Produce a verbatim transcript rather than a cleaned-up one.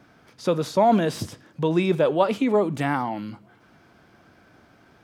So the psalmist believed that what he wrote down